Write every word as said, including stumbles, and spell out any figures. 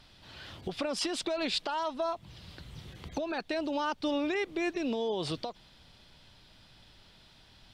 O Francisco ele estava cometendo um ato libidinoso.